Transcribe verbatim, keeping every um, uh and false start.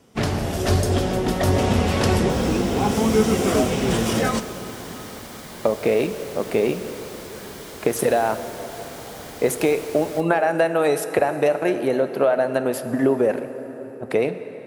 Ok, ok. ¿Qué será? Es que un, un arándano es cranberry y el otro arándano es blueberry. ¿Ok?